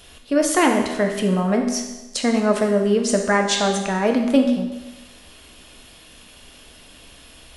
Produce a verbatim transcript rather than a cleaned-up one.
He was silent for a few moments, turning over the leaves of Bradshaw's Guide and thinking.